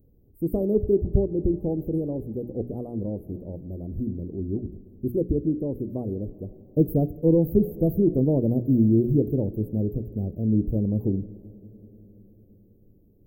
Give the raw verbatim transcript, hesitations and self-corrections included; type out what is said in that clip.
Så signa upp dig på podme punkt com för hela avsnittet och alla andra avsnitt av Mellan himmel och jord. Vi släpper ett nytt avsnitt varje vecka. Exakt, och de första fjorton dagarna är ju helt gratis när du tecknar en ny prenumeration.